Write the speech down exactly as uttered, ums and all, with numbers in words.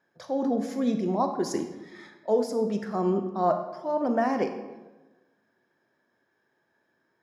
total free democracy also become uh, problematic.